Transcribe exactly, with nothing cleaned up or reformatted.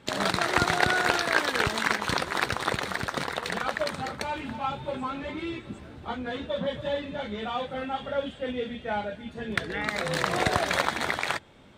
या तो सरकार इस बात को मानेगी और नहीं तो फिर चाहे इनका घेराव करना पड़े, उसके लिए भी तैयार है, पीछे नहीं है।